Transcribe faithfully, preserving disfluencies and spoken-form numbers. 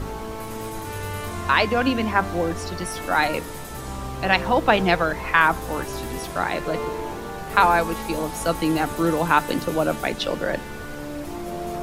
I don't even have words to describe, and I hope I never have words to describe, like, how I would feel if something that brutal happened to one of my children.